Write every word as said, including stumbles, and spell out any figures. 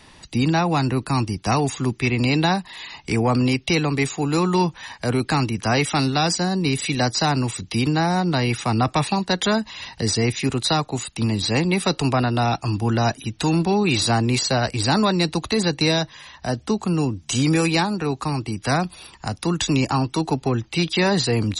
Dina ho an'ireo kandida ho filoham-pirenena eo amin'ny telo amby folo eo aloha ireo kandida efa nilaza ny filatsahana hofidiana na efa napafantatra izay firotsahako hofidiana izay nefa tombanana mbola itombo izany isa izany ho an'ny antoko-teza dia tokony ho dimy eo ihany ireo kandida atolotry ny antoko politika izay